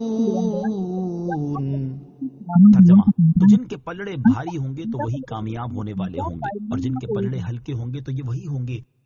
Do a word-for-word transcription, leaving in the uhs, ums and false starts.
तर्जमा, तो जिनके पलड़े भारी होंगे तो वही कामयाब होने वाले होंगे और जिनके पलड़े हल्के होंगे तो ये वही होंगे